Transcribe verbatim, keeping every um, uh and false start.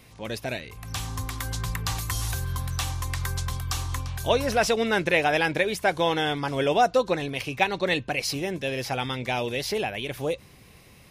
por estar ahí. Hoy es la segunda entrega de la entrevista con Manuel Lobato, con el mexicano, con el presidente del Salamanca U D S. La de ayer fue